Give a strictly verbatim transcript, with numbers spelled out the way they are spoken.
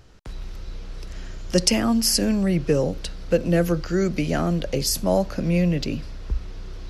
The town soon rebuilt, but never grew beyond a small community.